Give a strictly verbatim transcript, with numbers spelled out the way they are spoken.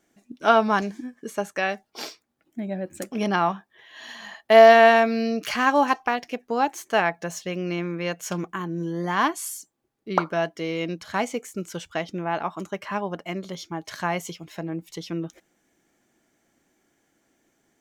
Oh Mann, ist das geil. Mega witzig. Genau. Ähm, Caro hat bald Geburtstag, deswegen nehmen wir zum Anlass, über den dreißigsten zu sprechen, weil auch unsere Caro wird endlich mal dreißig und vernünftig und